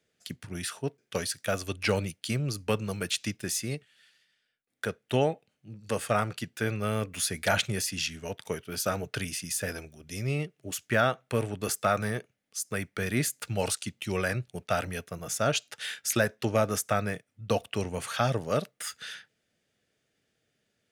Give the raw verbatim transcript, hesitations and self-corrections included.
произход. Той се казва Джони Ким, сбъдна мечтите си, като в рамките на досегашния си живот, който е само трийсет и седем години, успя първо да стане снайперист, морски тюлен от армията на САЩ, след това да стане доктор в Харвард